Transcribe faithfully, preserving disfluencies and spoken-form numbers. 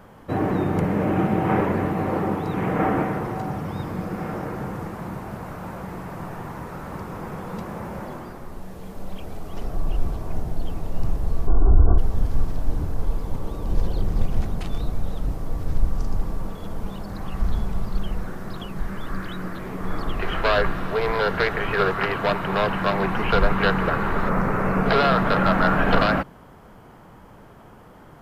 Wind three three zero degrees, one two knots, runway two seven, clear to land. Clear to land, fine.